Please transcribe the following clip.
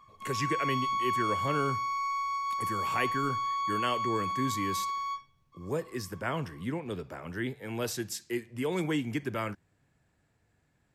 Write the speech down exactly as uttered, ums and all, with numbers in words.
because you could, I mean, if you're a hunter, if you're a hiker, you're an outdoor enthusiast, what is the boundary? You don't know the boundary unless it's, it, the only way you can get the boundary